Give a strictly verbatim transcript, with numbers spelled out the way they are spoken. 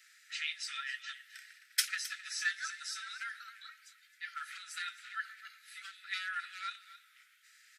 chainsaw engine, piston descends in the cylinder. It reveals that port, fuel, air, and oil.